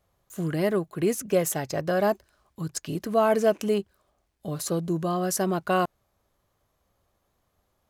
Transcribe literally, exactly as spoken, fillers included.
फुडें रोखडीच गॅसाच्या दरांत अचकीत वाड जातली असो दुबाव आसा म्हाका.